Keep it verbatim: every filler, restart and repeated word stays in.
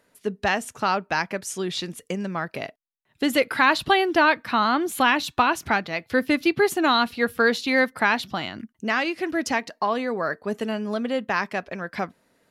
the best cloud backup solutions in the market. Visit crashplan.com slash boss project for fifty percent off your first year of CrashPlan. Now you can protect all your work with an unlimited backup and recovery.